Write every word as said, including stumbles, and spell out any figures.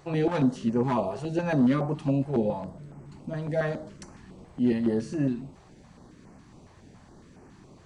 没问题的话，说真的，你要不通过，那应该也也是。